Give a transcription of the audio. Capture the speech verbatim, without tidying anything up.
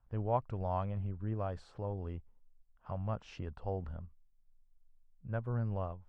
They walked along, and he realized slowly how much she had told him. Never in love,